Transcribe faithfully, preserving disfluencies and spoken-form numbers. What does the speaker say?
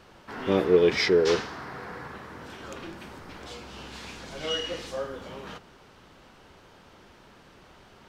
Not really sure.